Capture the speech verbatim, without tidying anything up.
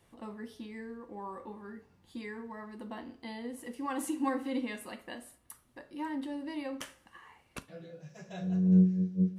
over here or over here, wherever the button is, if you want to see more videos like this. But yeah, enjoy the video. Bye.